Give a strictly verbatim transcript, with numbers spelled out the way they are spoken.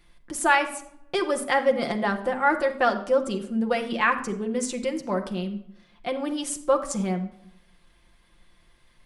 Besides, it was evident enough that Arthur felt guilty from the way he acted when Mister Dinsmore came, and when he spoke to him.